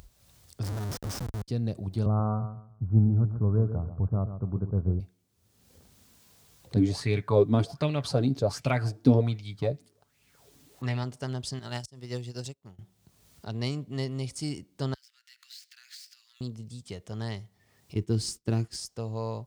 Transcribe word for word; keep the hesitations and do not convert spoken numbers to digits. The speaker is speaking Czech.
Z vás asi tě neudělá jinýho člověka, pořád to budete vy. Takže si, Jirko, máš to tam napsaný, třeba strach z toho mít dítě? Nemám to tam napsané, ale já jsem věděl, že to řeknu. A ne, ne, nechci to nazvat jako strach z toho mít dítě, to ne. Je to strach z toho